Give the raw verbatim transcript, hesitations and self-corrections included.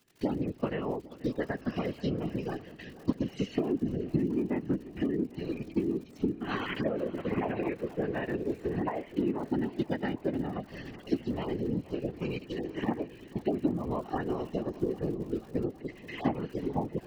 ちなみにこれをしてた配信の日が一緒ににがつさんじゅういちにちありがとうございます。配信を行っていただいているのは一番人気が定中されというのもあのすごく分析するあの日本国